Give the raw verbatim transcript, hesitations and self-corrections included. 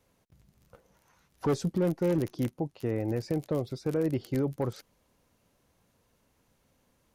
Fue suplente del equipo que en ese entonces era dirigido por